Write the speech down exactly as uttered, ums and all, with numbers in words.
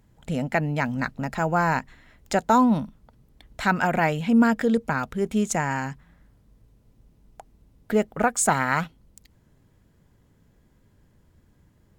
เถียงกันอย่างหนักนะคะว่าจะต้องทำอะไรให้มากขึ้นหรือเปล่าเพื่อที่จะเรียกรักษา